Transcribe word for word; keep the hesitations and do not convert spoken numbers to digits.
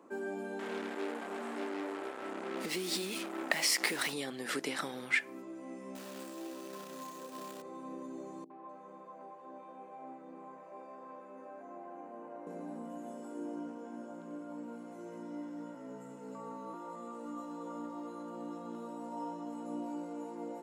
Veillez à ce que rien ne vous dérange.